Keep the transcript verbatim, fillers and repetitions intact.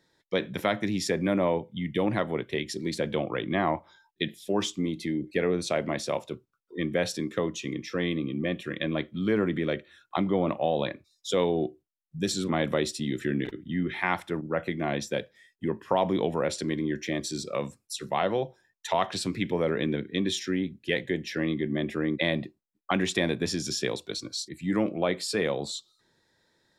But the fact that he said, no, no, you don't have what it takes, at least I don't right now, it forced me to get over the side myself, to invest in coaching and training and mentoring, and like literally be like, I'm going all in. So this is my advice to you if you're new. You have to recognize that you're probably overestimating your chances of survival. Talk to some people that are in the industry, get good training, good mentoring, and understand that this is a sales business. If you don't like sales,